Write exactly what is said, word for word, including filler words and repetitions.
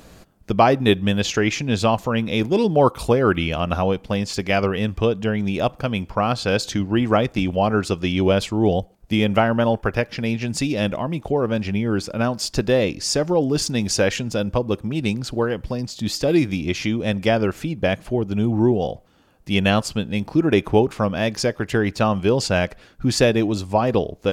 The Biden administration is offering a little more clarity on how it plans to gather input during the upcoming process to rewrite the Waters of the U S rule. The Environmental Protection Agency and Army Corps of Engineers announced today several listening sessions and public meetings where it plans to study the issue and gather feedback for the new rule. The announcement included a quote from Ag Secretary Tom Vilsack, who said it was vital that